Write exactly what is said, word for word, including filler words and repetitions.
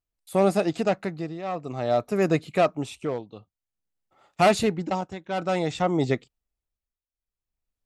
Sonra sen iki dakika geriye aldın hayatı ve dakika altmış iki oldu. Her şey bir daha tekrardan yaşanmayacak.